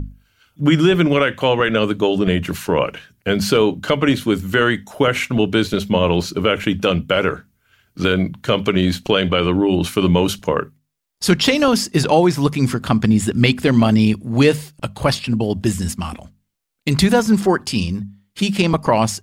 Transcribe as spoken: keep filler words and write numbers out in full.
We live in what I call right now the golden age of fraud. And so companies with very questionable business models have actually done better than companies playing by the rules for the most part. So Chanos is always looking for companies that make their money with a questionable business model. In two thousand fourteen, he came across